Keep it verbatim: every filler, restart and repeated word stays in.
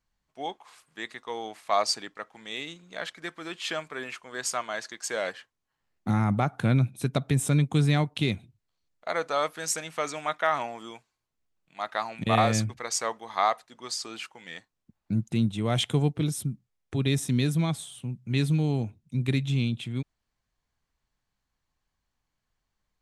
pouco, ver o que que eu faço ali pra comer e acho que depois eu te chamo pra gente conversar mais. O que que você acha? Ah, bacana. Você tá pensando em cozinhar o quê? Cara, eu tava pensando em fazer um macarrão, viu? Um macarrão É, básico pra ser algo rápido e gostoso de comer. entendi. Eu acho que eu vou pelo esse- por esse mesmo assunto, mesmo ingrediente, viu?